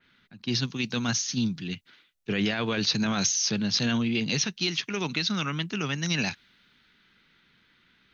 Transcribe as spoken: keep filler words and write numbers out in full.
Aquí es un poquito más simple, pero allá igual suena más, suena, suena muy bien. Eso aquí, el choclo con queso normalmente lo venden en las